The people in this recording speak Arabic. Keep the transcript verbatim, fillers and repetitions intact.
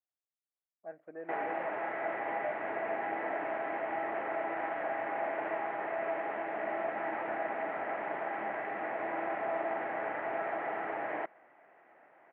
ألف ليلة وليلة.